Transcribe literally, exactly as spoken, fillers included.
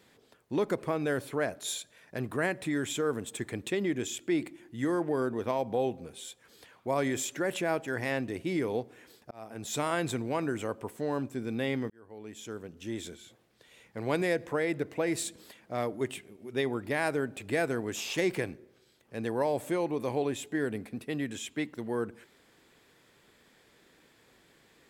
Look upon their threats and grant to your servants to continue to speak your word with all boldness. While you stretch out your hand to heal, uh, and signs and wonders are performed through the name of your holy servant Jesus. And when they had prayed, the place uh, which they were gathered together was shaken, and they were all filled with the Holy Spirit and continued to speak the word